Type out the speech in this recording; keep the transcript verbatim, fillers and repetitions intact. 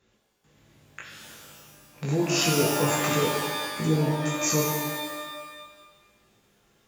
лучшие автопринтеры